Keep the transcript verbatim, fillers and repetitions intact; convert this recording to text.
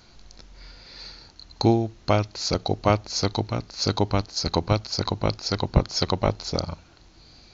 Купаться, купаться, купаться, купаться, купаться, купаться, купаться, купаться.